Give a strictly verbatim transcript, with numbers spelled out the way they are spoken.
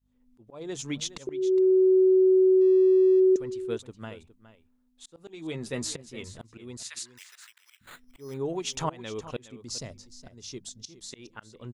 The whalers reached twenty-first of May. Southerly winds then set in and blew incessantly, during all which time they were closely beset, and the ships Gypsy and